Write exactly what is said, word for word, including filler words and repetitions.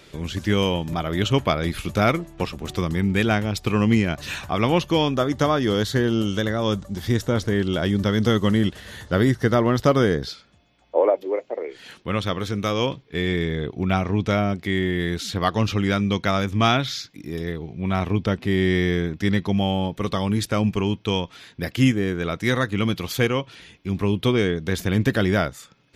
Un sitio maravilloso para disfrutar, por supuesto, también de la gastronomía. Hablamos con David Taballo, es el delegado de fiestas del Ayuntamiento de Conil. David, ¿qué tal? Buenas tardes. Hola, muy buenas tardes. Bueno, se ha presentado eh, una ruta que se va consolidando cada vez más, eh, una ruta que tiene como protagonista un producto de aquí, de, de la tierra, kilómetro cero, y un producto de, de excelente calidad.